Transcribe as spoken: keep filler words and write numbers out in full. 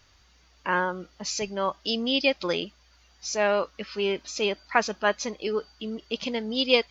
um, a signal immediately. So if we say press a button, it, will, it can immediate